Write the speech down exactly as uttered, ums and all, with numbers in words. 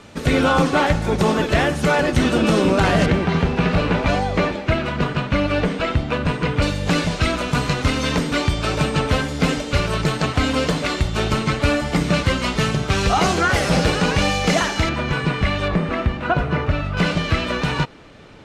Feel alright, we're gonna dance right into the moonlight.